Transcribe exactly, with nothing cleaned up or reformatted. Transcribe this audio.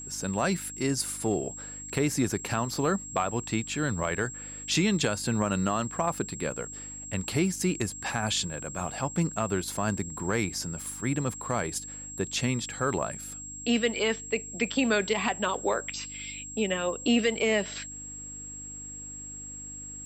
And life is full. Casey is a counselor, Bible teacher, and writer. She and Justin run a nonprofit together. And Casey is passionate about helping others find the grace and the freedom of Christ that changed her life. Even if the, the chemo had not worked, you know, even if